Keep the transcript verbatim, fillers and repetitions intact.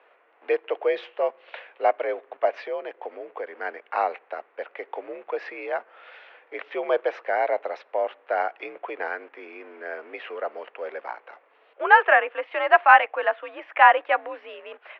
Detto questo, la preoccupazione comunque rimane alta, perché comunque sia il fiume Pescara trasporta inquinanti in misura molto elevata. Un'altra riflessione da fare è quella sugli scarichi abusivi.